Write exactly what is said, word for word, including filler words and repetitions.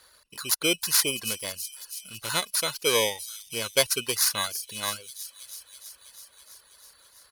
It was good to see them again, and perhaps after all we are better this side of the Isle.